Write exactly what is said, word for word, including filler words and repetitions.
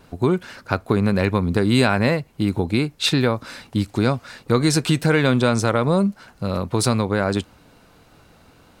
곡을 갖고 있는 앨범인데 이 안에 이 곡이 실려 있고요. 여기서 기타를 연주한 사람은 어, 보사노바의 아주